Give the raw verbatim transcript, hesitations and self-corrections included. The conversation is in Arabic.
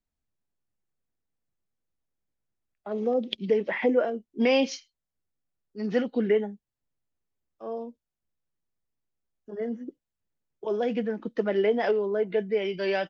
الله، ده يبقى حلو قوي. ماشي، ننزله كلنا. اه، ننزل. والله جدا انا كنت ملانه قوي والله بجد، يعني ضيعت